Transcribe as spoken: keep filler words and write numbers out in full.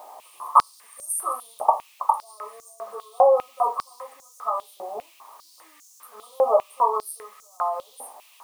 This week, uh, we have The Road by Cormac McCarthy, winner of a Pulitzer Prize.